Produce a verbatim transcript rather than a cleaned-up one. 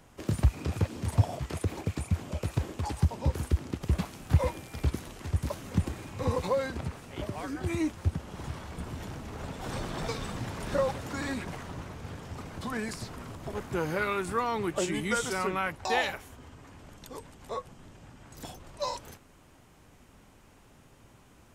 I need help me, please. What the hell is wrong with you? You medicine. Sound like death.